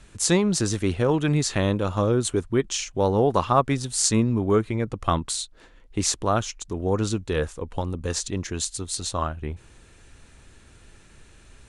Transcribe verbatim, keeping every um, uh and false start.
It seems as if he held in his hand a hose with which, while all the harpies of sin were working at the pumps, he splashed the waters of death upon the best interests of society.